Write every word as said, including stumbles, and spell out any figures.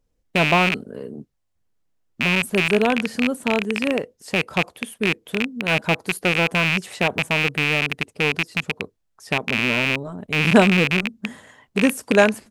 Ya ben e, ben sebzeler dışında sadece şey kaktüs büyüttüm. Yani kaktüs de zaten hiçbir şey yapmasam da büyüyen bir bitki olduğu için çok şey yapmadım yani ona ilgilenmedim. Bir de sukulent